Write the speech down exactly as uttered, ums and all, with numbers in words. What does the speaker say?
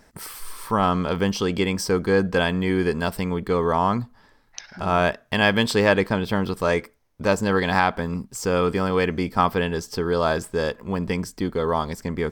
from eventually getting so good that I knew that nothing would go wrong. Uh, and I eventually had to come to terms with like, that's never going to happen. So the only way to be confident is to realize that when things do go wrong, it's going to be